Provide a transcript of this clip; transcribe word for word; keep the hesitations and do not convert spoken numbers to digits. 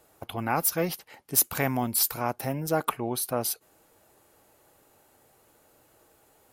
Patronatsrecht des Prämonstratenserklosters